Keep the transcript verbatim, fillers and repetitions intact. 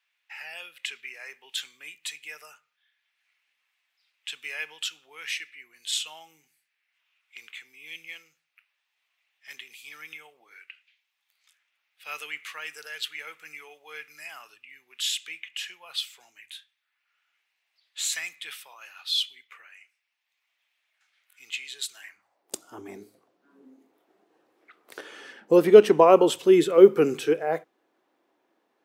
have to be able to meet together, to be able to worship you in song, in communion, and in hearing your word. Father, we pray that as we open your word now, that you would speak to us from it. Sanctify us, we pray. In Jesus' name. Amen. Well, if you've got your Bibles, please open to Acts